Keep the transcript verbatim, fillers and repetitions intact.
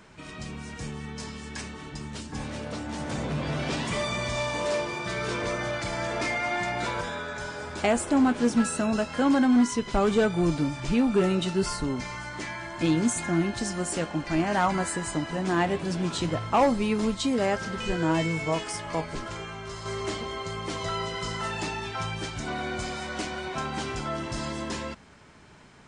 Esta é uma transmissão da Câmara Municipal de Agudo, Rio Grande do Sul. Em instantes você acompanhará uma sessão plenária transmitida ao vivo direto do plenário Vox Populi.